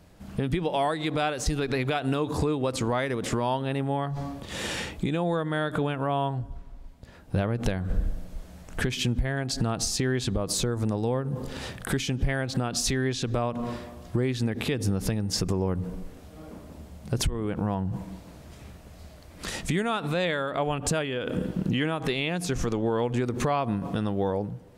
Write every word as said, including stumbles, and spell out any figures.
And people argue about it, it seems like they've got no clue what's right or what's wrong anymore. You know where America went wrong? That right there. Christian parents not serious about serving the Lord. Christian parents not serious about raising their kids in the things of the Lord. That's where we went wrong. If you're not there, I want to tell you, you're not the answer for the world, you're the problem in the world.